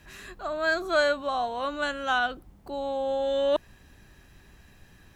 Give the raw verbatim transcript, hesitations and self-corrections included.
มันเคยบอกว่ามันรักกู